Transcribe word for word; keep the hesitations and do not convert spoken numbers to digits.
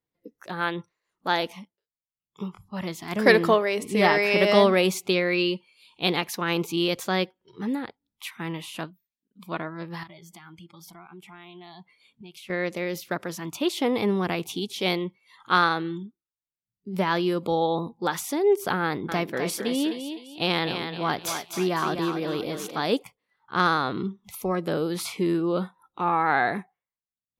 on like what is it? I don't critical even, race theory. Yeah, critical race theory and X, Y, and Z. It's like I'm not trying to shove whatever that is down people's throat. I'm trying to make sure there's representation in what I teach and um, valuable lessons on diversity, diversity and, and what, what reality, reality really is like um, for those who are